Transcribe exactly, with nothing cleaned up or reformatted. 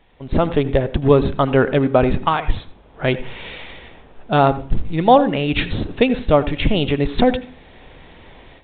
on something that was under everybody's eyes, right? Um, in the modern age, things start to change, and it started